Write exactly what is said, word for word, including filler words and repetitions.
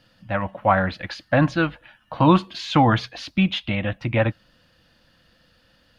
that requires expensive, closed-source speech data to get a